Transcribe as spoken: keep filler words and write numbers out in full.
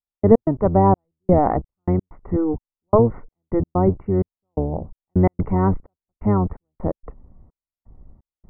It isn't a bad idea at times to loaf and invite your soul, and then cast up accounts with it.